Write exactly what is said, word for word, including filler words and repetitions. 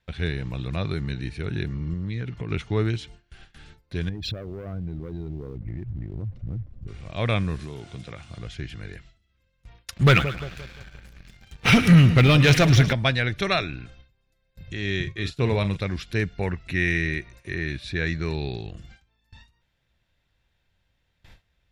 Maldonado y me dice, oye, miércoles, jueves, ¿tenéis agua en el Valle del Guadalquivir? Digo, bueno, pues ahora nos lo contará a las seis y media. Bueno, perdón, ya estamos en campaña electoral. Eh, esto lo va a notar usted porque eh, se ha ido